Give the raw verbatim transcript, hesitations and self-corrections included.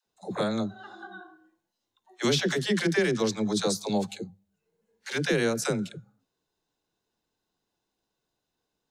Правильно? И вообще, какие критерии должны быть остановки? Критерии оценки.